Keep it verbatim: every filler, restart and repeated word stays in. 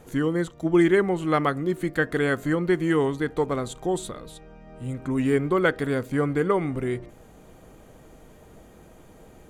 cubriremos la magnífica creación de Dios de todas las cosas, incluyendo la creación del hombre,